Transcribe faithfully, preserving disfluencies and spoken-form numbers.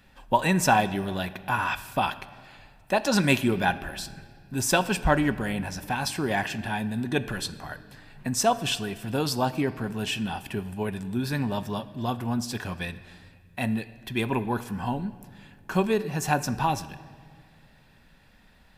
While inside you were like, ah, fuck. That doesn't make you a bad person. The selfish part of your brain has a faster reaction time than the good person part. And selfishly, for those lucky or privileged enough to have avoided losing loved, loved ones to COVID and to be able to work from home, COVID has had some positive.